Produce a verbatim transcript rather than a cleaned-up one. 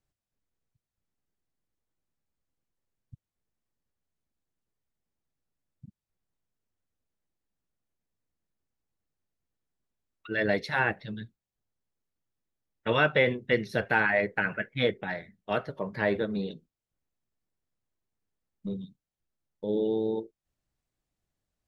หลายๆชาติใช่ไหมแต่ว่าเป็นเป็นสไตล์ต่างประเทศไปอ๋อถ้าของไทยก็มีอืมโอ้